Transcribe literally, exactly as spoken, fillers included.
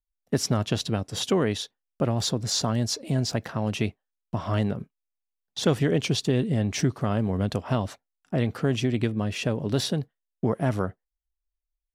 It's not just about the stories, but also the science and psychology behind them. So if you're interested in true crime or mental health, I'd encourage you to give my show a listen wherever